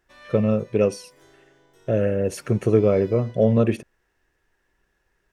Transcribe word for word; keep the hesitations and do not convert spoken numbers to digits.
Kanı biraz eee, sıkıntılı galiba. Onlar işte